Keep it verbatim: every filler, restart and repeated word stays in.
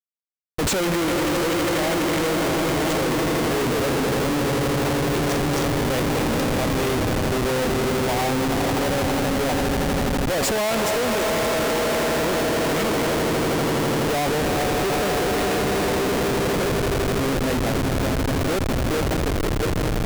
tell you, yeah, so I understand it.